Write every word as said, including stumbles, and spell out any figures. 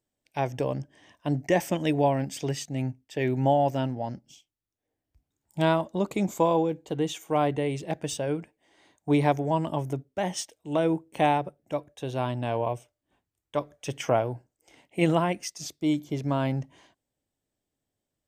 I've done, and definitely warrants listening to more than once. Now, looking forward to this Friday's episode, we have one of the best low-carb doctors I know of, Doctor Tro. He likes to speak his mind